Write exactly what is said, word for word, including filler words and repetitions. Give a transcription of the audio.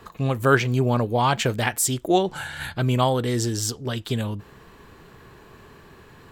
what version you want to watch of that sequel. I mean, all it is is like, you know,